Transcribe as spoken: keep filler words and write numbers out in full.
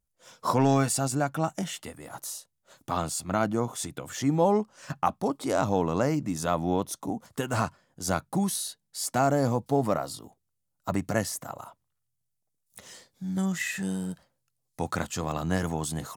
Chloe sa zľakla ešte viac. Pán Smraďoch si to všimol a potiahol lejdy za vôcku, teda za kus starého povrazu, aby prestala. Nož, pokračovala nervózne